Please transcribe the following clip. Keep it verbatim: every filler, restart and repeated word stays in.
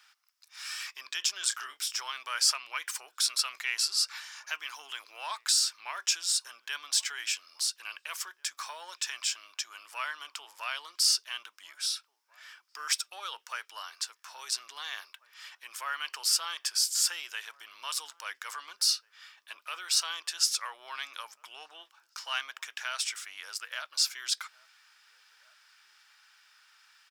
Indigenous groups, joined by some white folks in some cases, have been holding walks, marches, and demonstrations in an effort to call attention to environmental violence and abuse. Burst oil pipelines have poisoned land. Environmental scientists say they have been muzzled by governments, and other scientists are warning of global climate catastrophe as the atmosphere's